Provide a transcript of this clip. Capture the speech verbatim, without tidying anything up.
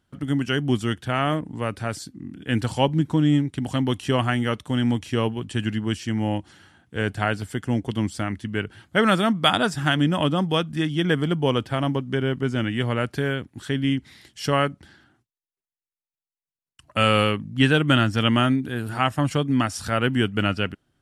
میکنیم به جای بزرگتر و تص... انتخاب میکنیم که میخوایم با کیا هنگات کنیم و کیا با... چجوری باشیم و طرز فکر اون کدوم سمتی بره. و به نظرم بعد از همینه آدم باید یه لول بالاتر هم باید بره بزنه، یه حالت خیلی شاید یه ذره به نظر من حرفم شاید مسخره بیاد به نظر بیاد.